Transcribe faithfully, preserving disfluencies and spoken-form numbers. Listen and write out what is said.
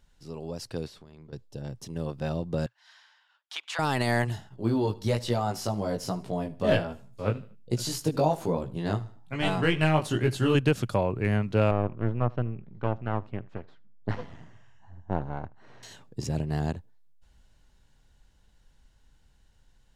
His little West Coast swing, but uh, to no avail. But keep trying, Aaron. We will get you on somewhere at some point. But yeah, but it's just the golf world, you know? I mean, um, right now it's it's really difficult, and uh, there's nothing Golf Now can't fix. Is that an ad?